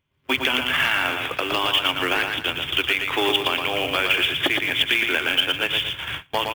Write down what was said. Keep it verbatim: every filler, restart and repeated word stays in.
We don't have a large number of accidents that are being caused by normal motorists exceeding a speed limit, and this model